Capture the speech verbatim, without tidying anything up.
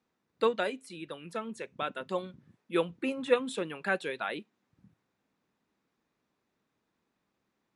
到底自動增值八達通用邊張信用卡最抵？